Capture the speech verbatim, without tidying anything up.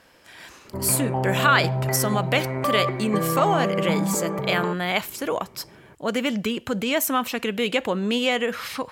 superhype som var bättre inför racet än efteråt. Och det är väl det, på det som man försöker bygga på. Mer